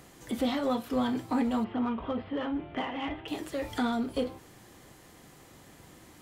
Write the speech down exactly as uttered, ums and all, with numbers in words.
if they have a loved one or know someone close to them that has cancer, um, it